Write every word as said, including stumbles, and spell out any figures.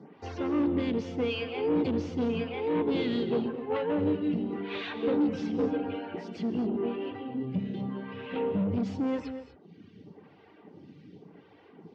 Some that are saying, they're saying every word, but it's yours to me. This is